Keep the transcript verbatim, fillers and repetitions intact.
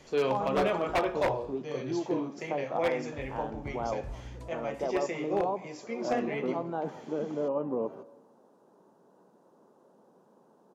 So uh, one of my father called the school saying that why isn't the report book being sent? And my teacher say, oh, it's being sent already. No, no, I'm Rob.